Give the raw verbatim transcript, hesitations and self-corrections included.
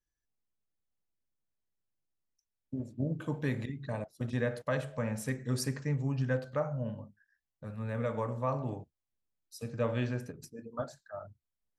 O voo que eu peguei, cara, foi direto para Espanha. Sei- Eu sei que tem voo direto para Roma. Eu não lembro agora o valor. Sei que talvez seja mais caro.